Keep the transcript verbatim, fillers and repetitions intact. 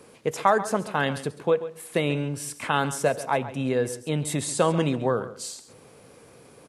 It's hard sometimes to put things, concepts, ideas into so many words.